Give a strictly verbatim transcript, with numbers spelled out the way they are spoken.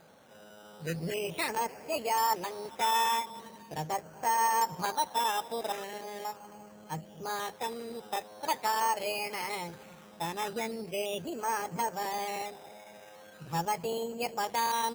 विघ्नेशमस्य या मन्ता प्रदत्ता भवता पुरा अस्माकं तत्प्रकारेण तनयं देहि माधव भवदीयपदां